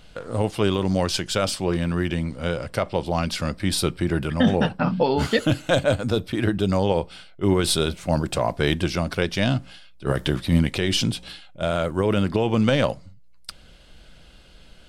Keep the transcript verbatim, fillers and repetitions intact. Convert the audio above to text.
hopefully a little more successfully in reading a, a couple of lines from a piece that Peter Dinolo, that Peter Dinolo, who was a former top aide to Jean Chrétien, director of communications, uh, wrote in the Globe and Mail.